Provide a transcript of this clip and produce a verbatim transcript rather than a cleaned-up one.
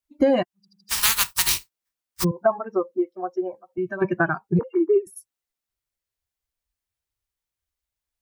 て、頑張るぞっていう気持ちになっていただけたら嬉しいです。